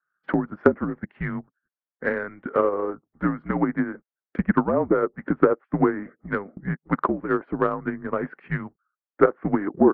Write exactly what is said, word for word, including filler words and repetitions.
toward the center of the cube, and uh, there was no way to, to get around that because that's the way, you know, it, with cold air surrounding an ice cube, that's the way it works.